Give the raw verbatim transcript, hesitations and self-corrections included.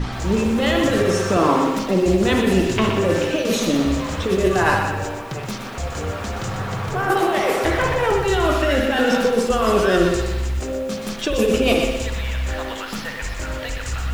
Remember the song and remember the application to your life. By the way, how come we don't sing Sunday school songs and children can't?